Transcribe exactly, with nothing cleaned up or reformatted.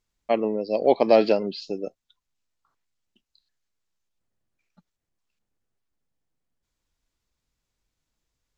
Pardon, mesela o kadar canım istedi.